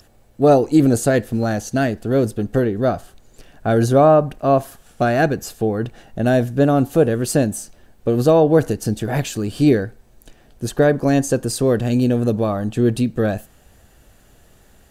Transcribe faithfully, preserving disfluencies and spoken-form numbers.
Well, even aside from last night, the road's been pretty rough. I was robbed off by Abbotsford, and I've been on foot ever since. But it was all worth it since you're actually here." The scribe glanced at the sword hanging over the bar and drew a deep breath.